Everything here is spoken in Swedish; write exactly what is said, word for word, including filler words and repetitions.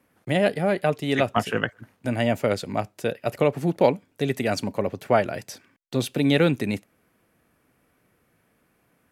Men jag, jag har alltid gillat den här jämförelsen att, att kolla på fotboll, det är lite grann som att kolla på Twilight. De springer runt i nittio